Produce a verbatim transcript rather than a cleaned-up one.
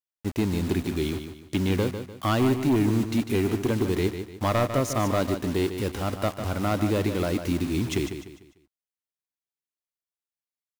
നിയന്ത്രിക്കുകയും പിന്നീട് ആയിരത്തി എഴുന്നൂറ്റി എഴുപത്തിരണ്ട് വരെ മറാത്ത സാമ്രാജ്യത്തിന്റെ യഥാർത്ഥ ഭരണാധികാരികളായി തീരുകയും ചെയ്തു.